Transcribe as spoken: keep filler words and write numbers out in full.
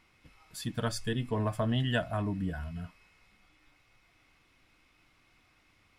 Si trasferì con la famiglia a Lubiana.